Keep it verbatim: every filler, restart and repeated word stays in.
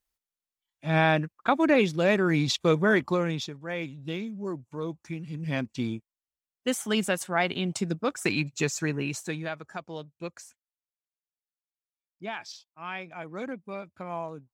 And a couple of days later, he spoke very clearly. He said, Ray, they were broken and empty. This leads us right into the books that you've just released. So you have a couple of books. Yes, I, I wrote a book called